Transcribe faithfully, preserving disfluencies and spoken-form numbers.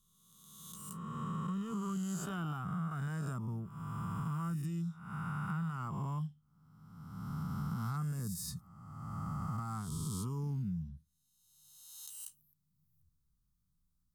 Onye bụ onyeisiala mba Niger bụ Mahdi a na-akpọ Mohamed Bazoum.